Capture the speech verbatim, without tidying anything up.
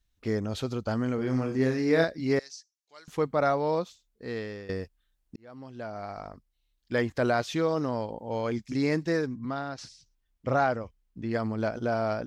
que nosotros también lo vivimos el día a día, y es, ¿cuál fue para vos, eh, digamos, la, la instalación o, o el cliente más raro, digamos, la, la,